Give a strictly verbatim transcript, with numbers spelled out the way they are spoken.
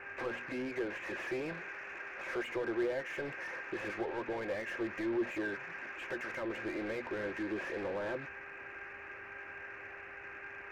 plus B goes to C. First order reaction. This is what we're going to actually do with your spectrophotometer that you make. We're going to do this in the lab.